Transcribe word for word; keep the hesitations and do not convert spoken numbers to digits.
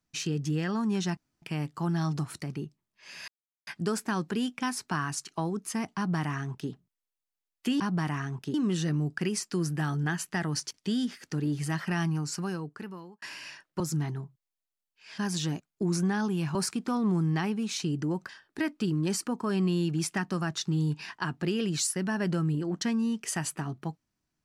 dielo, než aké konal dovtedy. Dostal príkaz pásť ovce a baránky. Tí a baránky, tým, že mu Kristus dal na starosť tých, ktorých zachránil svojou krvou, po zmenu. Že uznal je, poskytol mu najvyšší dôk, predtým nespokojný, vystatovačný a príliš sebavedomý učeník sa stal pokojný.